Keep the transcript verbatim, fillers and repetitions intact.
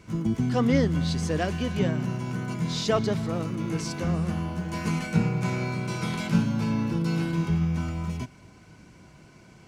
Come in, she said, I'll give you shelter from the storm.